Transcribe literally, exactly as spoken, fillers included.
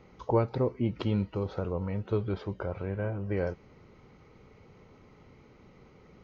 cuatro y quinto salvamentos de su carrera de Al.